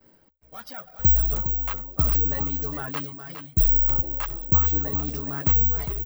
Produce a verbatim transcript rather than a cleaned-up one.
Watch out. Watch out. Uh, why don't you let me do my lead? Why don't you let me do my thing?